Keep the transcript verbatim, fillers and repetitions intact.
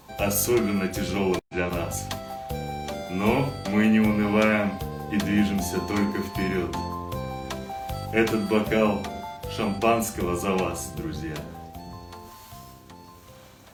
особенно тяжелым для нас. Но мы не унываем и движемся только вперед. Этот бокал шампанского за вас, друзья.